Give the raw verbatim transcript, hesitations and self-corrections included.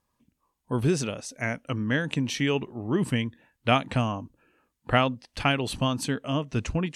or visit us at American Shield Roofing dot com. Proud title sponsor of the twenty